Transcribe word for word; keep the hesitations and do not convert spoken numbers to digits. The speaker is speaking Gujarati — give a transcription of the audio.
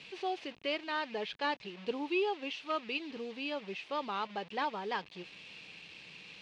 ઓગણીસો સિત્તેરના દશકાથી ધ્રુવીય વિશ્વ બિનધ્રુવીય વિશ્વમાં બદલાવા લાગ્યું.